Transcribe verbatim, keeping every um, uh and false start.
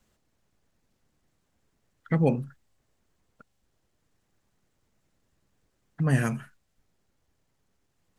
ครับผมทำไมครับ